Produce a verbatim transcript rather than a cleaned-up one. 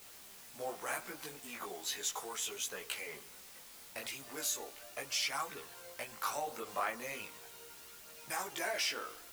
More rapid than eagles his coursers they came, and he whistled and shouted and called them by name. Now Dasher,